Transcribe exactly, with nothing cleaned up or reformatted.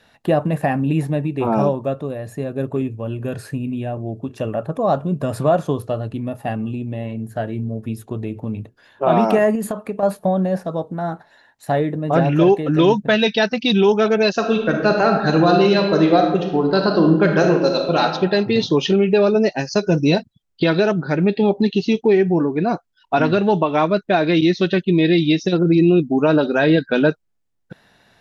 कि आपने फैमिलीज में भी देखा हाँ होगा, तो ऐसे अगर कोई वल्गर सीन या वो कुछ चल रहा था तो आदमी दस बार सोचता था कि मैं फैमिली में इन सारी मूवीज को देखूं नहीं। अभी क्या हाँ। है कि सबके पास फोन है, सब अपना साइड में और जा लोग करके कहीं लोग पे। पहले क्या थे कि लोग अगर ऐसा कोई करता था, घर वाले या परिवार कुछ बोलता था तो उनका डर होता था। पर आज के टाइम पे ये हम्म। सोशल मीडिया वालों ने ऐसा कर दिया कि अगर अब घर में तुम अपने किसी को ये बोलोगे ना, और हम्म। अगर वो बगावत पे आ गए, ये सोचा कि मेरे ये से अगर इन्हें बुरा लग रहा है या गलत